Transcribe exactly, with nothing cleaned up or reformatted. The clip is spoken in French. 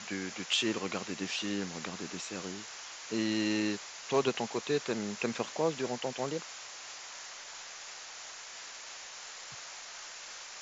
de, de chill, regarder des films, regarder des séries. Et toi, de ton côté, t'aimes, t'aimes faire quoi durant ton temps libre?